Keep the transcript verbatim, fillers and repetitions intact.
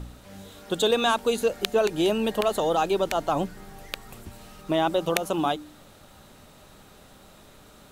तो चलिए मैं आपको इस इस वाले गेम में थोड़ा सा और आगे बताता हूँ। मैं यहाँ पे थोड़ा सा माइक